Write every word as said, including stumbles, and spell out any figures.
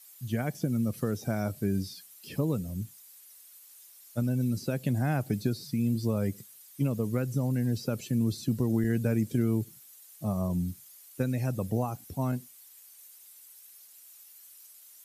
Jackson in the first half is killing them. And then in the second half, it just seems like, you know, the red zone interception was super weird that he threw. Um, then they had the block punt.